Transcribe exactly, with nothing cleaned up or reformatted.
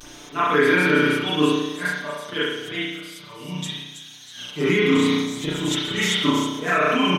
na presença de todos, esta perfeita saúde. Queridos, Jesus Cristo era tudo